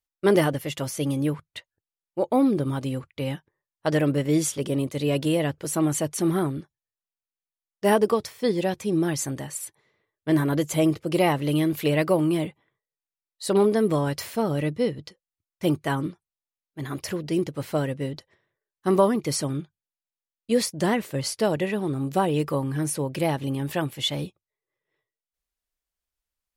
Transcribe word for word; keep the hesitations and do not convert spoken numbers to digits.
Men det hade förstås ingen gjort. Och om de hade gjort det hade de bevisligen inte reagerat på samma sätt som han. Det hade gått fyra timmar sedan dess, men han hade tänkt på grävlingen flera gånger. Som om den var ett förebud, tänkte han. Men han trodde inte på förebud. Han var inte sån. Just därför störde det honom varje gång han såg grävlingen framför sig.